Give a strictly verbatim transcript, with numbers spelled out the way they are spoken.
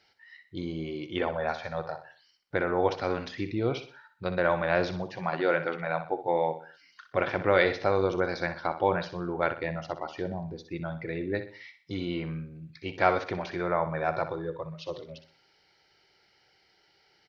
y, y la humedad se nota. Pero luego he estado en sitios donde la humedad es mucho mayor, entonces me da un poco... Por ejemplo, he estado dos veces en Japón, es un lugar que nos apasiona, un destino increíble, y, y cada vez que hemos ido la humedad ha podido con nosotros.